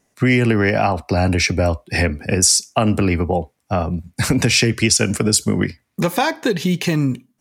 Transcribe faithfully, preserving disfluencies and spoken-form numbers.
really, really outlandish about him is unbelievable. Um, the shape he's in for this movie. The fact that he can